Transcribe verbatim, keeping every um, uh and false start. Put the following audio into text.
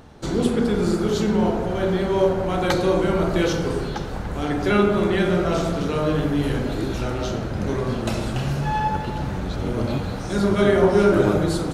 Uspjeti da zadržimo ovaj nivo, mada je to veoma teško, ali trenutno nijedan naš državljanin nije zaražen koronavirusom. Ne znam da li je objavljeno, nisam